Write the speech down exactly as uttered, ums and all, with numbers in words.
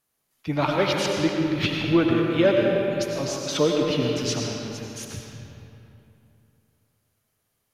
Die nach rechts blickende Figur der Erde ist aus Säugetieren zusammengesetzt.